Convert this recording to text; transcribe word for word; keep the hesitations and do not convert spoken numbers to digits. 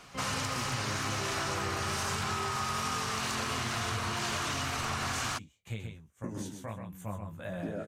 Came from from from uh, yeah.